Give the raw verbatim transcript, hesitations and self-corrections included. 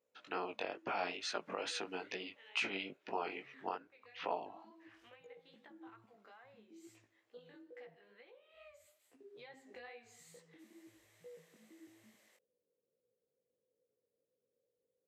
Note that pi is approximately three point one four. May nakita pa ako, guys. Look at this. Yes, guys.